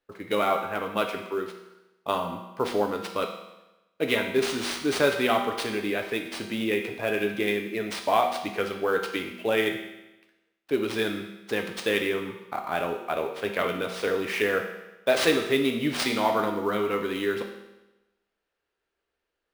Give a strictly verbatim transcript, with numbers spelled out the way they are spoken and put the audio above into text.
or could go out and have a much improved um, performance. But again, this is this has the opportunity, I think, to be a competitive game in spots because of where it's being played. If it was in Sanford Stadium, I don't I don't think I would necessarily share that same opinion. You've seen Auburn on the road over the years